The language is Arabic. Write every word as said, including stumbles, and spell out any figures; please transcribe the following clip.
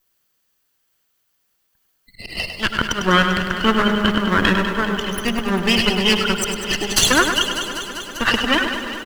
طبعا طبعا طبعا أنا كنت أستخدم الوظيفة اللي هي خاصة بالإنشاء، صح كده؟